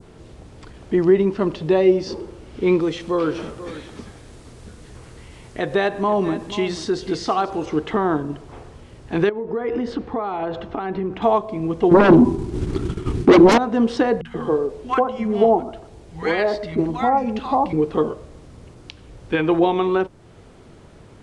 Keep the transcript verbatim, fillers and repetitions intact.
Be reading from today's English version. At that moment, Jesus' disciples returned, and they were greatly surprised to find him talking with a woman. But one of them said to her, "What do you want?" Or asked him, "Why are you talking with her?" Then the woman left